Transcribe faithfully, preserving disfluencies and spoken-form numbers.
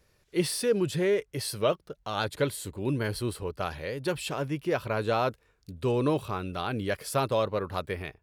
اس سے مجھے اس وقت آج کل سکون محسوس ہوتا ہے جب شادی کے اخراجات دونوں خاندان یکساں طور پر اٹھاتے ہیں۔